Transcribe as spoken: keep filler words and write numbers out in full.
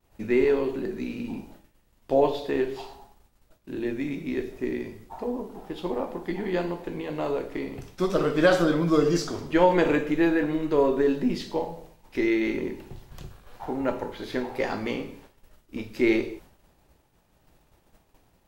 videos, le di pósters, le di este, todo lo que sobraba, porque yo ya no tenía nada que... ¿Tú te retiraste del mundo del disco? Yo me retiré del mundo del disco, que fue una profesión que amé y que